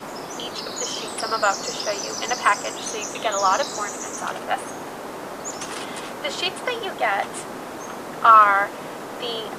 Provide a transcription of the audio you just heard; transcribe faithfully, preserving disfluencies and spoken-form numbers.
each of the sheets I'm about to show you in a package so you can get a lot of ornaments out of this. The sheets that you get are the